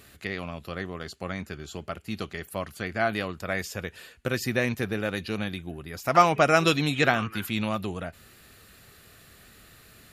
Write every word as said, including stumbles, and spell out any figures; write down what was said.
che è un autorevole esponente del suo partito, che è Forza Italia, oltre a essere presidente della Regione Liguria. Stavamo parlando di migranti fino ad ora.